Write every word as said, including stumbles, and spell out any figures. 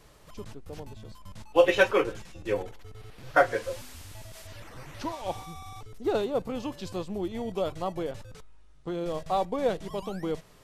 Что ты, команда сейчас? Вот я сейчас крутость сделал. Как это? Чё? Я, я прыжок чисто жму и удар на Б. А, Б и потом Б.